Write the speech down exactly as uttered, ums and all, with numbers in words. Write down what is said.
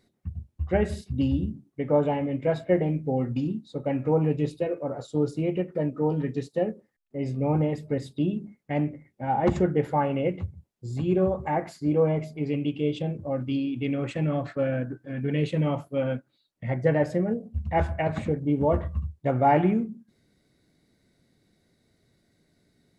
Press D because I'm interested in port D. So control register or associated control register is known as press D, and uh, I should define it. zero x, zero x is indication or the denotation of uh, donation of uh, hexadecimal. F F should be what? The value.